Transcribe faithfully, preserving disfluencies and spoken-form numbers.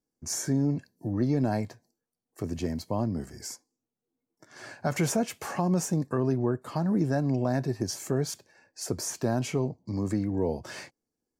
soon reunite for the James Bond movies. After such promising early work, Connery then landed his first substantial movie role.